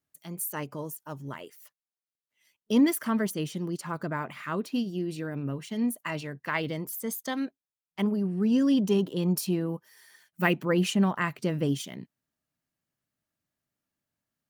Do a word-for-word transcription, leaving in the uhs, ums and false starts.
and cycles of life. In this conversation, we talk about how to use your emotions as your guidance system, and we really dig into vibrational activation.